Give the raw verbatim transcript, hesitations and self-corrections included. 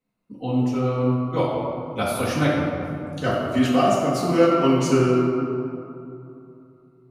Und, äh, ja, lasst euch schmecken. Ja, viel Spaß beim Zuhören und, äh